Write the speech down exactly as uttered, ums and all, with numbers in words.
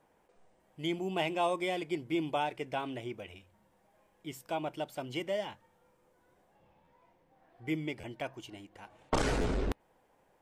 नींबू महंगा हो गया लेकिन विम बार के दाम नहीं बढ़े। इसका मतलब समझे दया? विम में घंटा कुछ नहीं था।